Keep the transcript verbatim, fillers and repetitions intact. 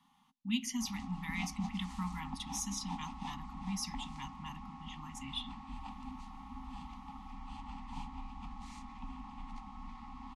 Weeks has written various computer programs to assist in mathematical research and mathematical visualization.